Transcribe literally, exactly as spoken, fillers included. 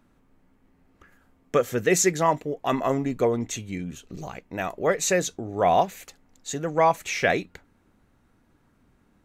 But for this example, I'm only going to use light. Now, where it says raft, see the raft shape?